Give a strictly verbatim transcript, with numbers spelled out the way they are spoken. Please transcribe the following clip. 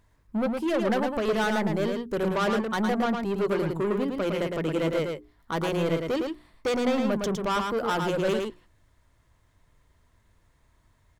முக்கிய உணவு பயிரான நெல் பெரும்பாலும் அந்தமான் தீவுகளின் குழுவில் பயிரிடப்படுகிறது. அதே நேரத்தில் தென்னை மற்றும் பாக்கு ஆகியவை